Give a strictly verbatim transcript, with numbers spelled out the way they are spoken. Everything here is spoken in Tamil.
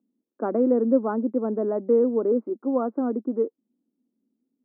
கடையில இருந்து வாங்கிட்டு வந்த லட்டு ஒரே சிக்கு வாசம் அடிக்குது.